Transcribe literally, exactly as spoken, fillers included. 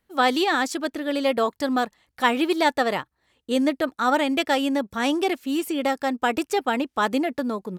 വലിയ ആശുപത്രികളിലെ ഡോക്ടർമാർ കഴിവില്ലാത്തവരാ, എന്നിട്ടും അവർ എൻറെ കയ്യിന്ന് ഭയങ്കര ഫീസ് ഈടാക്കാൻ പഠിച്ച പണി പതിനെട്ടും നോക്കുന്നു.